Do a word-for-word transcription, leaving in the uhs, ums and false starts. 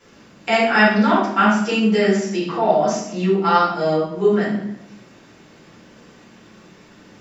And I'm not asking this because you are a woman.